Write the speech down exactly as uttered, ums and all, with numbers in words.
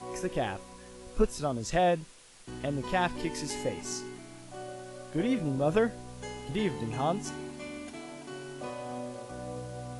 takes the cap, puts it on his head, and the calf kicks his face. "Good evening, Mother." "Good evening, Hans."